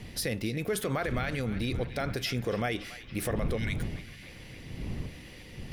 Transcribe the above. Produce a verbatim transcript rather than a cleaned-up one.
Senti, in questo mare magnum di ottantacinque ormai di formatory